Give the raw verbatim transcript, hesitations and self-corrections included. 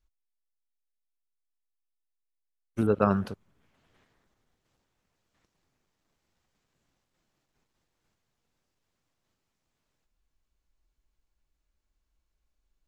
Aiuta tanto.